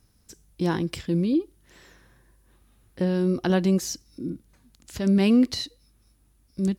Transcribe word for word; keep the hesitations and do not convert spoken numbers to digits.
ja ein Krimi, ähm, allerdings vermengt mit